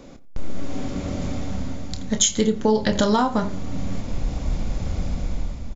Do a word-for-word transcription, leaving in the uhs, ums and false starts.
а четыре пол это лава?